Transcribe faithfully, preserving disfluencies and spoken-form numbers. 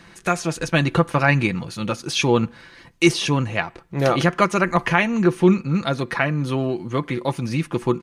das, was erstmal in die Köpfe reingehen muss. Und das ist schon, ist schon herb. Ja. Ich habe Gott sei Dank noch keinen gefunden, also keinen so wirklich offensiv gefunden,